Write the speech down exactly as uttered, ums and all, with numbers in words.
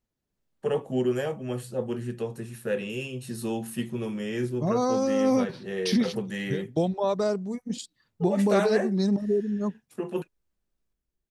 procuro, né, alguns sabores de tortas diferentes ou fico no mesmo para poder, Aa, para tüh be, poder bomba haber buymuş. Bomba gostar, haber bu. né? Benim haberim yok. Para poder